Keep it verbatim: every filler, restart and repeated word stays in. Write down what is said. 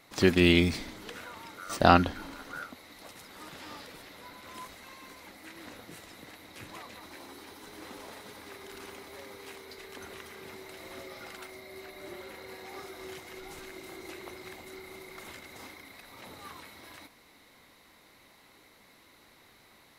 through the sound.